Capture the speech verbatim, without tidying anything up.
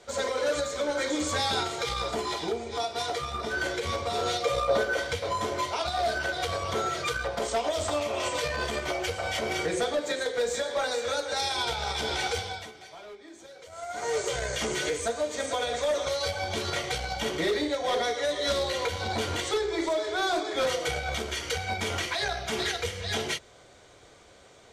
Cebollones, como me gusta. Un patán, un patán. A ver, sabroso. Esta noche es especial para el Rata. Para Ulises. Esta noche para el Gordo. El niño oaxaqueño. Soy mi Juan Blanco.